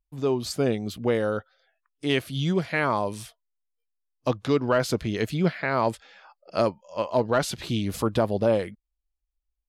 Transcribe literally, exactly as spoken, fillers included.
those things where if you have a good recipe, if you have a, a, a recipe for deviled egg,